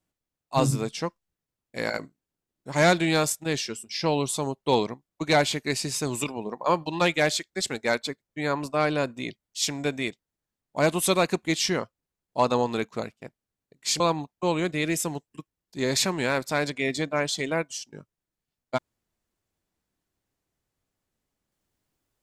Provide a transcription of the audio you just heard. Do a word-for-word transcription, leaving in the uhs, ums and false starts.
Hı Az hı. ya da çok. E, hayal dünyasında yaşıyorsun. Şu olursa mutlu olurum. Bu gerçekleşirse huzur bulurum. Ama bunlar gerçekleşmedi. Gerçek dünyamızda hala değil. Şimdi değil. O hayat o sırada akıp geçiyor. O adam onları kurarken. Kişi olan mutlu oluyor. Diğeri ise mutluluk yaşamıyor. Yani sadece geleceğe dair şeyler düşünüyor.